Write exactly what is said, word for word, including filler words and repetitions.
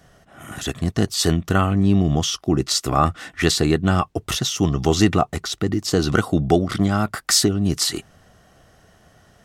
Řekněte centrálnímu mozku lidstva, že se jedná o přesun vozidla expedice z vrchu Bouřňák k silnici.